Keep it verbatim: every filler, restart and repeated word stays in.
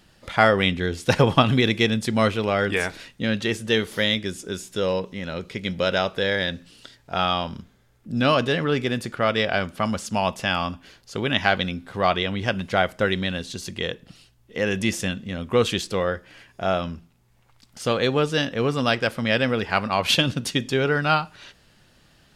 Power Rangers that wanted me to get into martial arts. Yeah. You know, Jason David Frank is, is still, you know, kicking butt out there. And um, no, I didn't really get into karate. I'm from a small town, so we didn't have any karate, and we had to drive thirty minutes just to get at a decent, you know, grocery store. Um, so it wasn't it wasn't like that for me. I didn't really have an option to do it or not.